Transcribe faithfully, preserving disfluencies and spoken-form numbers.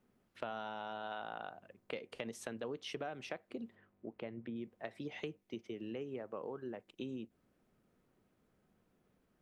فكان السندوتش بقى مشكل، وكان بيبقى فيه حتة اللي هي بقول لك ايه،